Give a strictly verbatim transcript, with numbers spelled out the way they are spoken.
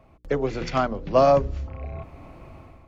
It was a time of love,